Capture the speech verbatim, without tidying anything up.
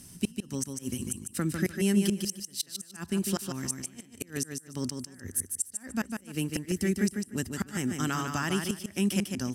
Beatable savings from premium gifts, shopping flowers, and irresistible desserts. Start by saving thirty-three percent with Prime on all body care and candles.